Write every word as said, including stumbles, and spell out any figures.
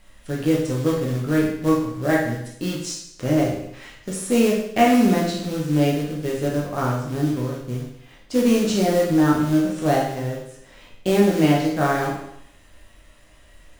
Forget to look in the Great Book of Records each day to see if any mention was made of the visit of Ozma and Dorothy to the enchanted mountain of the Flatheads and the magic isle